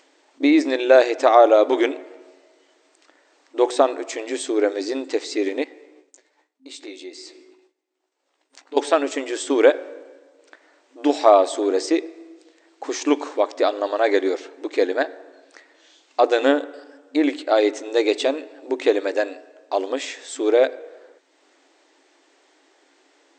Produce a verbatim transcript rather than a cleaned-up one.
Biiznillahü Teala bugün doksan üçüncü suremizin tefsirini işleyeceğiz. doksan üçüncü sure Duha suresi, kuşluk vakti anlamına geliyor bu kelime. Adını ilk ayetinde geçen bu kelimeden almış. Sure